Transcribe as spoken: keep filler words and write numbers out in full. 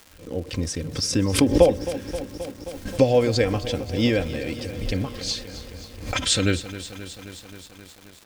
Och ni ser på Simon Fotboll. Vad har vi att säga om matchen? Det är ju en vilken match. Absolut.